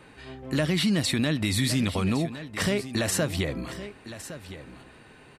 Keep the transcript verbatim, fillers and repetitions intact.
La Régie nationale des usines Renault crée la SAVIEM.